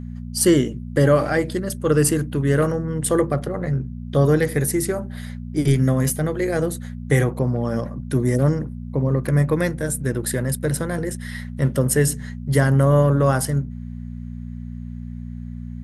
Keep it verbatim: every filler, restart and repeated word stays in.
Sí, pero hay quienes, por decir, tuvieron un solo patrón en todo el ejercicio y no están obligados, pero como tuvieron, como lo que me comentas, deducciones personales, entonces ya no lo hacen